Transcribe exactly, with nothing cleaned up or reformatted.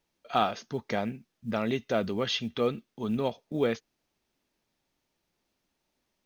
à Spokane, dans l'État de Washington, au nord-ouest.